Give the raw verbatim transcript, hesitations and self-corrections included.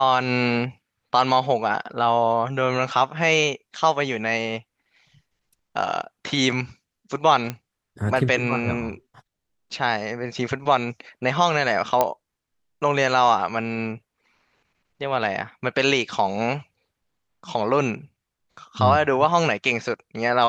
ตอนตอนม .หก อ่ะเราโดนบังคับให้เข้าไปอยู่ในเอ่อทีมฟุตบอลอ่าทีมมันเป็นฟุตบอลเหรอใช่เป็นทีมฟุตบอลในห้องนั่นแหละเขาโรงเรียนเราอ่ะมันเรียกว่าอะไรอ่ะมันเป็นลีกของของรุ่นเขาอืมจะดูว่าห้องไหนเก่งสุดเงี้ยเรา